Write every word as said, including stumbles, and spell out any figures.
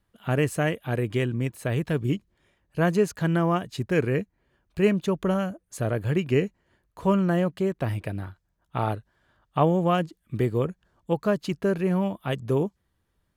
ᱟᱨᱮᱥᱟᱭ ᱟᱨᱮᱜᱮᱞ ᱢᱤᱛ ᱥᱟᱹᱦᱤᱛ ᱦᱟᱹᱵᱤᱡ ᱨᱟᱡᱮᱥ ᱠᱷᱟᱱᱱᱟᱣᱟᱜ ᱪᱤᱛᱟᱹᱨ ᱨᱮ ᱯᱨᱮᱢ ᱪᱳᱯᱲᱟ ᱥᱟᱨᱟᱜᱷᱟᱲᱤ ᱜᱮ ᱠᱷᱚᱞᱱᱟᱭᱚᱠ ᱮ ᱛᱟᱦᱮᱸ ᱠᱟᱱᱟ ᱟᱨ ᱟᱣᱳᱣᱟᱡᱽ ᱵᱮᱜᱚᱨ ᱚᱠᱟ ᱪᱤᱛᱟᱹᱨ ᱨᱮᱦᱚᱸ ᱟᱡ ᱫᱚ